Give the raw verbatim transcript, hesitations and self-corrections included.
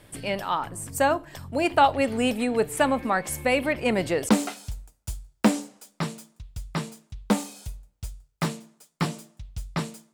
in Oz. So we thought we'd leave you with some of Mark's favorite images.